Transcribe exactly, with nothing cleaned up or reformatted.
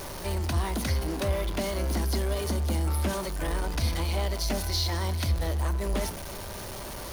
Chance to shine, but I've been wasting